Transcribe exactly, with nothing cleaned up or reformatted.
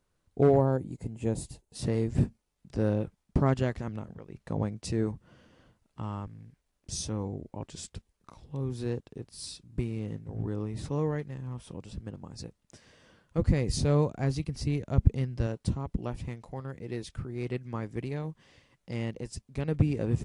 or you can just save the project. I'm not really going to, um, so I'll just close it. It's being really slow right now, so I'll just minimize it. Okay, so as you can see up in the top left hand corner, it is created my video, and it's gonna be a